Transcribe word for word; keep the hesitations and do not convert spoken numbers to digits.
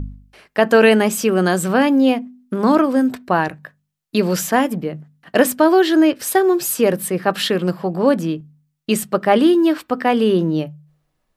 которая носила название Норленд-парк, и в усадьбе, расположенной в самом сердце их обширных угодий, из поколения в поколение